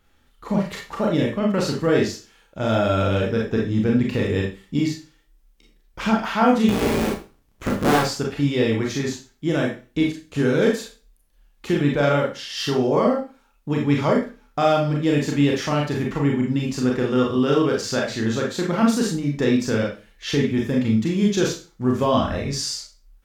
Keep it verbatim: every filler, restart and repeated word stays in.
quite, quite, you know, quite impressive praise uh, that, that you've indicated. Is how, how do you progress the P A, which is, you know, it's good, could be better, sure, we, we hope. Um, you know, to be attractive, it probably would need to look a little, a little bit sexier. It's like, so how does this new data shape your thinking? Do you just revise